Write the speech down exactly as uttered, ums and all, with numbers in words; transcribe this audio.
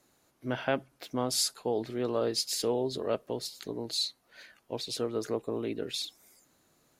Mahatmas called realized souls or apostles also served as local leaders.